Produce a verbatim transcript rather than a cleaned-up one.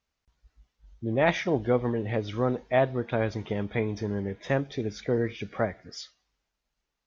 The national government has run advertising campaigns in an attempt to discourage the practice.